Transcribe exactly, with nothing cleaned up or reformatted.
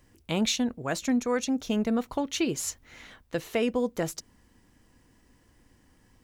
ancient Western Georgian kingdom of Colchis, the fabled destination